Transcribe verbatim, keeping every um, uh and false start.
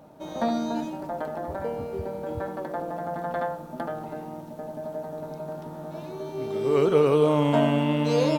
Guru